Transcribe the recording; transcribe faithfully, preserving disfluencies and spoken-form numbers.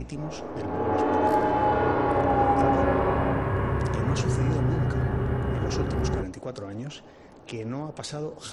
marítimos del mundo espacial. Algo que no ha sucedido nunca en los últimos cuarenta y cuatro años, que no ha pasado